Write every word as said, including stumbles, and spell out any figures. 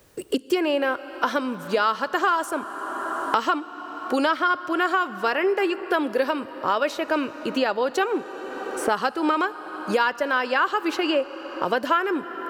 इत्यनेन अहं व्याहतः आसम्। अहं पुनः पुनः वरण्डयुक्तं गृहम् आवश्यकम् इति अवोचम्। सः तु मम याचनायाः विषये अवधानम्